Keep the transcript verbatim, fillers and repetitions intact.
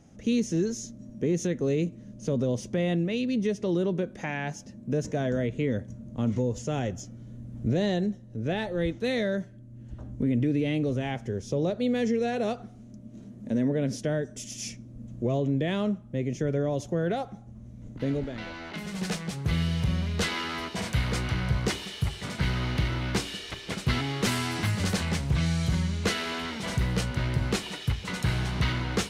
pieces, basically, so they'll span maybe just a little bit past this guy right here on both sides. Then that right there, we can do the angles after. So let me measure that up, and then we're gonna start welding down, making sure they're all squared up. Bingo bango.